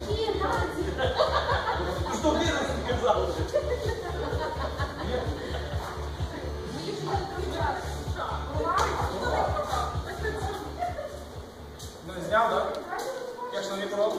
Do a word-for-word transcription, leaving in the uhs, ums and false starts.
Что Лена сказала? Ну, снял, да? Я что, не пробовал?